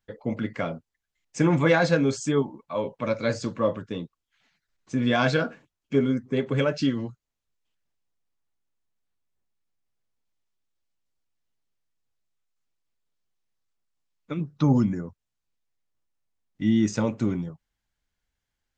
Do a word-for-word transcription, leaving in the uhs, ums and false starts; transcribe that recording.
é complicado. Você não viaja no seu, ao- para trás do seu próprio tempo. Você viaja pelo tempo relativo. É um túnel. Isso, é um túnel.